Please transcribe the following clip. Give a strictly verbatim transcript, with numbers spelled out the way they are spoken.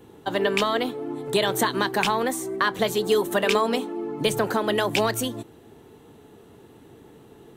In the morning, get on top my cojones. I pleasure you for the moment. This don't come with no warranty.